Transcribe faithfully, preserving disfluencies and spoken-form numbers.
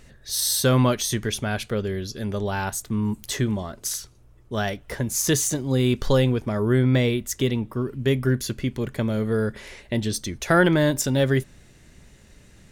so much Super Smash Brothers in the last m- two months. Like consistently playing with my roommates, getting gr- big groups of people to come over and just do tournaments and everything.